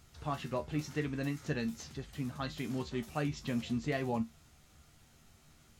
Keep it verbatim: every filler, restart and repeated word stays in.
Partially blocked. Police are dealing with an incident just between High Street and Waterloo Place Junction, C A one.